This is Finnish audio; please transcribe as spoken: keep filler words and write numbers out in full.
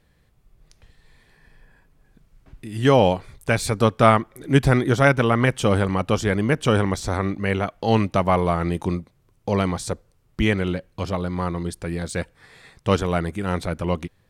Joo, tässä tota, nythän jos ajatellaan Metso-ohjelmaa tosiaan, niin Metso-ohjelmassahan meillä on tavallaan niin kuin olemassa pienelle osalle maanomistajia se toisenlainenkin ansaintalogi.